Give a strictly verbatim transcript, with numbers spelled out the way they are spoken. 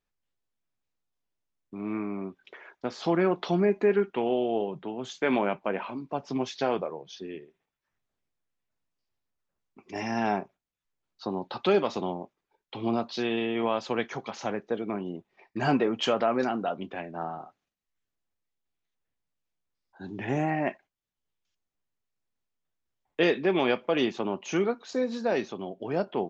うーん。だ、それを止めてると、どうしてもやっぱり反発もしちゃうだろうし、ねえ。その、例えばその、友達はそれ許可されてるのに、なんでうちはダメなんだみたいな。ねえ。え、でもやっぱりその中学生時代、その親と